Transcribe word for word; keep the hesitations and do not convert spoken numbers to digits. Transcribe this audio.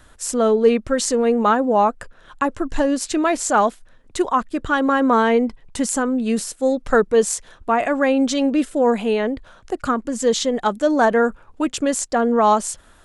Slowly pursuing my walk, I proposed to myself to occupy my mind to some useful purpose by arranging beforehand the composition of the letter which Miss Dunross